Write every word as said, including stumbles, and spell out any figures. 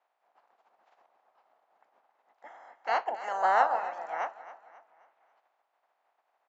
Как дела у меня?